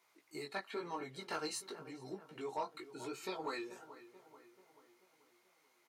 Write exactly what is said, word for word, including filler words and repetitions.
Il est actuellement le guitariste du groupe de rock The Farewell.